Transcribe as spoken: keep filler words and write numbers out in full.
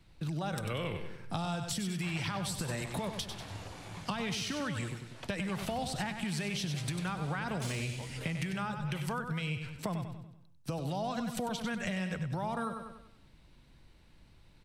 letter uh, to the House today. Quote, I assure you that your false accusations do not rattle me and do not divert me from the law enforcement and broader